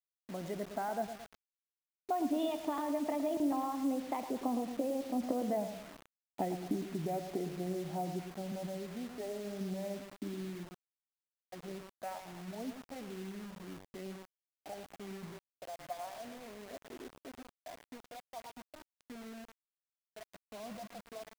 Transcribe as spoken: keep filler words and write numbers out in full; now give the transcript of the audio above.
Bom dia, deputada. Bom dia, Cláudia. É um prazer enorme estar aqui com você, com toda a equipe da T V Rádio Câmara, e dizer, né, que a gente está muito feliz de ter concluído o trabalho, e é por isso que a gente está aqui para falar um pouquinho para toda a população